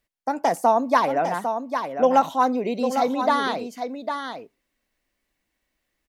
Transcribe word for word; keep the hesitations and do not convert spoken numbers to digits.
ตั้งแต่ซ้อมใหญ่แล้วนะลงละครอยู่ดีๆใช้ไม่ได้ใช้ไม่ได้